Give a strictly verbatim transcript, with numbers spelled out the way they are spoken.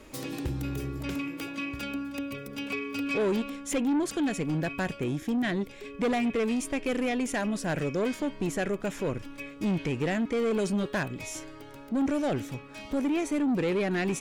Hoy seguimos con la segunda parte y final de la entrevista que realizamos a Rodolfo Pisa Rocafort, integrante de Los Notables. Don Rodolfo, ¿podría hacer un breve análisis